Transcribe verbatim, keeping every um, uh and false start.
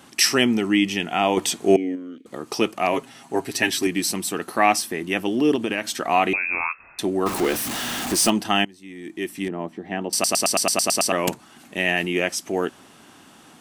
trim the region out or, or clip out or potentially do some sort of crossfade. You have a little bit extra audio to work with. Because sometimes you, if you know, if your handle and you export